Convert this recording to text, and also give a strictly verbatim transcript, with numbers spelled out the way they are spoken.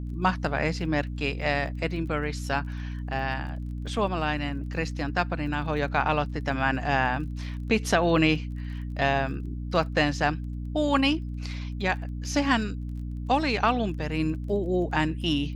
mahtava esimerkki Edinburghissa. Suomalainen Christian Tapaninaho, joka aloitti tämän pizzauuni-tuotteensa Uuni. Ja sehän oli alun perin U U N I,